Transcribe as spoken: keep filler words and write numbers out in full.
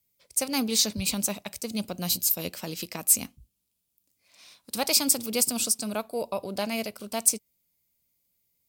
Chcę w najbliższych miesiącach aktywnie podnosić swoje kwalifikacje. W dwa tysiące dwudziestym szóstym roku o udanej rekrutacji